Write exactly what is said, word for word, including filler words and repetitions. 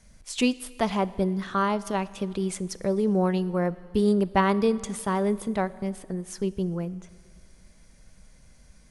Streets that had been hives of activity since early morning were being abandoned to silence and darkness and the sweeping wind.